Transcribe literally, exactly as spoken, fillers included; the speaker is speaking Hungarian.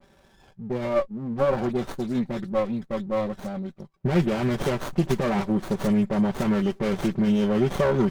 de valahogy ezt az impactba, impactba arra számítok. Na igen, és ezt kicsit aláhúztatom, mint a Family teljesítményével is, ahol úgy